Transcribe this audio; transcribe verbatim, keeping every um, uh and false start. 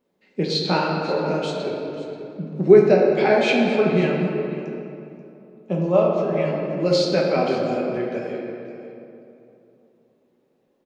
It's time for us to, with that passion for Him and love for Him, let's step out into that new day.